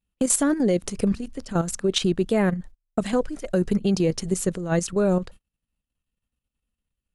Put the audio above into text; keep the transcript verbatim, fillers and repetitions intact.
His son lived to complete the task which he began, of helping to open India to the civilized world.